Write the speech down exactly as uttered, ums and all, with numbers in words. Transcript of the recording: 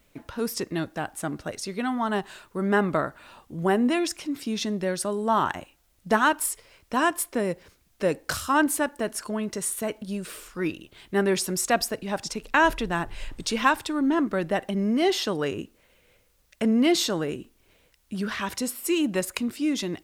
Post-it note that someplace. You're going to want to remember, when there's confusion, there's a lie. That's that's the the concept that's going to set you free. Now, there's some steps that you have to take after that, but you have to remember that initially, initially, you have to see this confusion